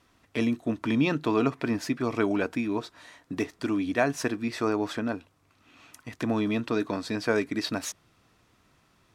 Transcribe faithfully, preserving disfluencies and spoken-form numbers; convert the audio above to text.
El incumplimiento de los principios regulativos destruirá el servicio devocional. Este movimiento de conciencia de Krishna